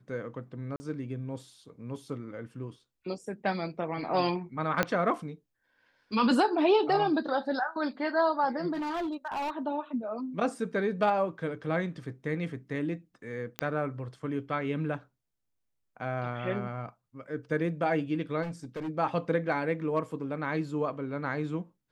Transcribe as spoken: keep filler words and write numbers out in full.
كنت منزل يجي النص نص ال- الفلوس. نص التمن طبعا. اه ما انا ما حدش يعرفني. ما بالظبط، ما هي اه دايما بتبقى في الاول كده وبعدين بنعلي بقى واحده واحده. اه بس ابتديت بقى كلاينت في التاني في التالت، آه، ابتدى البورتفوليو بتاعي يملى. طب حلو. آه، ابتديت بقى يجي لي كلاينتس، ابتديت بقى احط رجل على رجل وارفض اللي انا عايزه واقبل اللي انا عايزه.